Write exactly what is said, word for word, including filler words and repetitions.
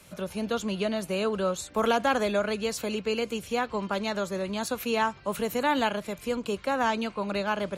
cuatrocientos millones de euros. Por la tarde, los reyes Felipe y Leticia, acompañados de doña Sofía, ofrecerán la recepción que cada año congrega representantes